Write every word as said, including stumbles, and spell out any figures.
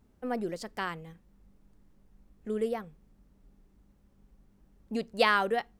มาอยู่ราชการนะรู้หรือยังหยุดยาวด้วย